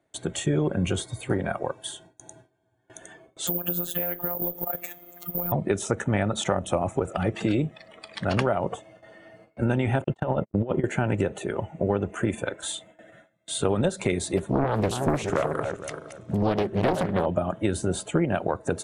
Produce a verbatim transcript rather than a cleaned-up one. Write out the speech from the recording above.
just the two and just the three networks. So what does the static route look like? Well, it's the command that starts off with I P, then route, and then you have to tell it what you're trying to get to, or the prefix. So in this case, if we're on this first router, what it doesn't know about is this three network that's